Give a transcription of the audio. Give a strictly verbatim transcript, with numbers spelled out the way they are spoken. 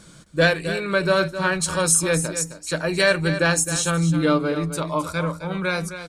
در این مداد پنج خاصیت است که اگر به دستشان بیاوری تا آخر عمرت